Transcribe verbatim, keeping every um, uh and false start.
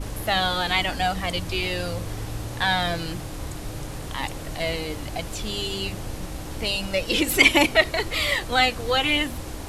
sell, and I don't know how to do um, a, a tea thing that you said. Like, what is